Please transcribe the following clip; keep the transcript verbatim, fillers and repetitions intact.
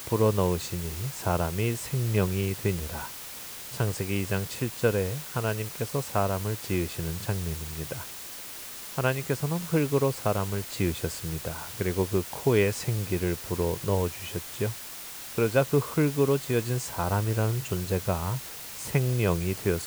불어넣으시니 사람이 생명이 되니라. 창세기 이 장 칠 절에 하나님께서 사람을 지으시는 장면입니다. 하나님께서는 흙으로 사람을 지으셨습니다. 그리고 그 코에 생기를 불어 넣어주셨죠. 그러자 그 흙으로 지어진 사람이라는 존재가 생명이 되었습니다.